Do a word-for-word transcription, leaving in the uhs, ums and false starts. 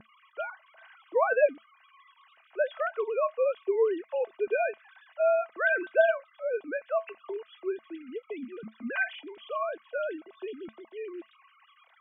Right then, let's crack on with our first story of the day. Uh, Ramsdale has met up, of course, with the England national side. Uh, you can see Mister Hughes